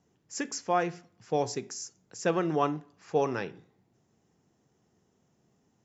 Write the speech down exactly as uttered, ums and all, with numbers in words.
six five four six seven one four nine.